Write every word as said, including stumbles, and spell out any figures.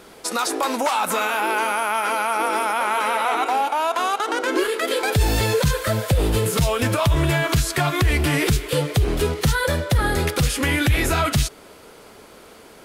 Znasz pan władzę. Dzwoni do mnie myszka Miki. Ktoś mi lizał dziś